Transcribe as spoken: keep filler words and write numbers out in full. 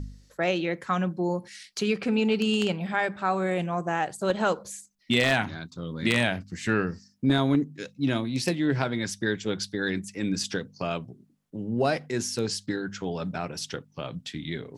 right? You're accountable to your community and your higher power and all that. So it helps. Yeah. Yeah, totally. Yeah, for sure. Now, when, you know, you said you were having a spiritual experience in the strip club. What is so spiritual about a strip club to you?